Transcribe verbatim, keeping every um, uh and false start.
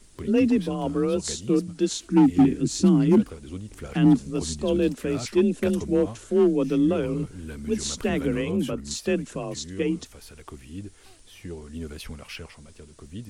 Lady Barbara stood discreetly aside, and the stolid-faced infant walked forward alone, with staggering but steadfast gait. Sur l'innovation et la recherche en matière de Covid